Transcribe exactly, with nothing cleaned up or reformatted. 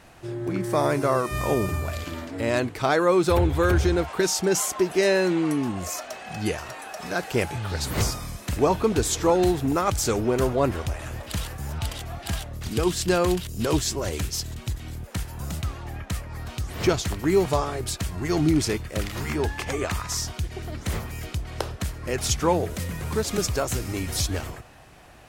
We find our own way, and Cairo's own version of Christmas begins. Yeah, that can't be Christmas. Welcome to Stroll's Not-So-Winter Wonderland. No snow, no sleighs. Just real vibes, real music, and real chaos. At Stroll, Christmas doesn't need snow.